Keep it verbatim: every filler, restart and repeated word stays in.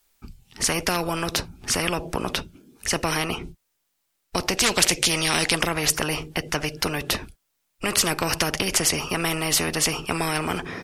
Se ei tauonnut, se ei loppunut. Se paheni. Otti tiukasti kiinni ja oikein ravisteli, että vittu nyt. Nyt sinä kohtaat itsesi ja menneisyytesi ja maailman,